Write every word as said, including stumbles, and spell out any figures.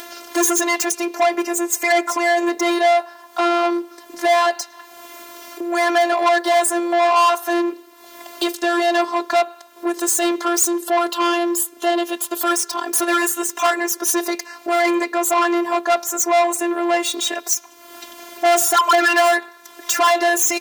This is an interesting point because it's very clear in the data um, that women orgasm more often if they're in a hookup with the same person four times than if it's the first time. So there is this partner-specific learning that goes on in hookups as well as in relationships. Well, some women are trying to seek